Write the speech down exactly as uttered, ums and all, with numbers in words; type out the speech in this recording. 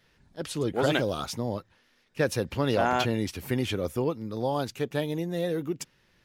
Absolute Wasn't cracker it? last night. Cats had plenty of opportunities uh, to finish it, I thought, and the Lions kept hanging in there. They're a good team.